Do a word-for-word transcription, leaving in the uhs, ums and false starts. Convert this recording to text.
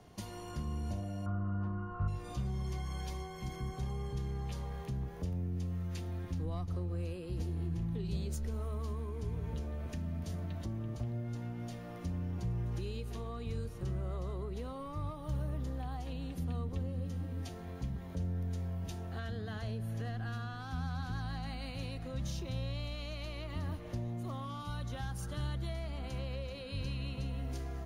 Walk away, please go, before you throw your life away, a life that I could share for just a day.